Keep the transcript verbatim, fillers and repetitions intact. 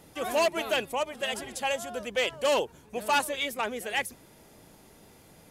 For Britain, for Britain actually challenge you to debate. Go. Mufasa Islam, he's an ex.